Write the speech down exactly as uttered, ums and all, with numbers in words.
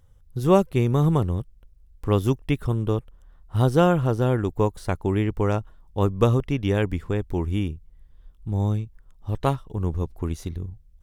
যোৱা কেইমাহমানত প্ৰযুক্তি খণ্ডত হাজাৰ হাজাৰ লোকক চাকৰিৰ পৰা অব্যাহতি দিয়াৰ বিষয়ে পঢ়ি মই হতাশ অনুভৱ কৰিছিলোঁ।